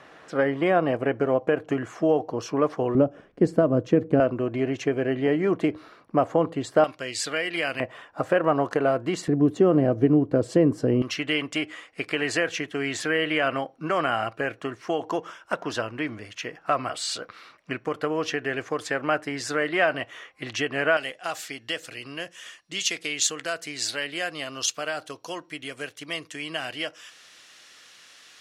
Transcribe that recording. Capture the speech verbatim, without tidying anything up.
I israeliani avrebbero aperto il fuoco sulla folla che stava cercando di ricevere gli aiuti, ma fonti stampa israeliane affermano che la distribuzione è avvenuta senza incidenti e che l'esercito israeliano non ha aperto il fuoco, accusando invece Hamas. Il portavoce delle forze armate israeliane, il generale Afi Defrin, dice che i soldati israeliani hanno sparato colpi di avvertimento in aria